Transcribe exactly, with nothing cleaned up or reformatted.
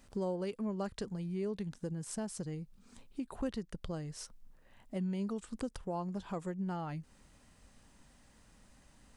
Slowly and reluctantly yielding to the necessity, he quitted the place, and mingled with the throng that hovered nigh.